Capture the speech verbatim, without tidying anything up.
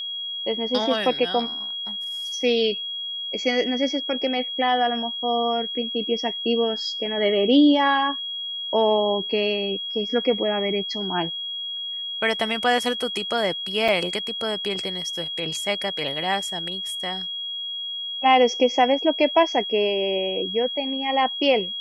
Entonces no sé si es Oh, porque, com- no. sí, es que no sé si es porque he mezclado a lo mejor principios activos que no debería o qué, qué es lo que puede haber hecho mal. Pero también puede ser tu tipo de piel. ¿Qué tipo de piel tienes tú? ¿Es piel seca, piel grasa, mixta? Claro, es que ¿sabes lo que pasa? Que yo tenía la piel